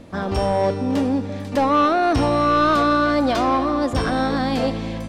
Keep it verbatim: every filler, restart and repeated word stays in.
một đóa hoa nhỏ dài